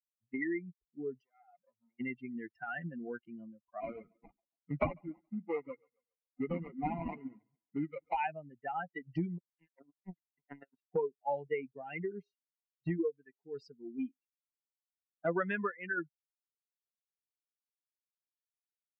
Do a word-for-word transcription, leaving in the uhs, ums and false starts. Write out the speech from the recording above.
very poor job of managing their time and working on their priorities. We talk to people that get up at nine and leave at five on the dot that do and quote all day grinders do over the course of a week. I remember inter